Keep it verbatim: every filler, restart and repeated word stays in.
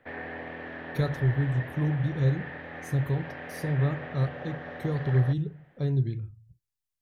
quatre rue du Clos Biel, cinquante, cent vingt à Équeurdreville-Hainneville